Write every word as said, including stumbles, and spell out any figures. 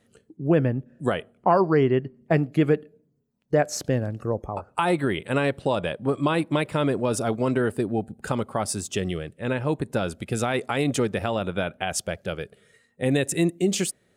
women right. are rated and give it that spin on girl power. I agree, and I applaud that. But my, my comment was, I wonder if it will come across as genuine, and I hope it does, because I, I enjoyed the hell out of that aspect of it. And that's in, interesting.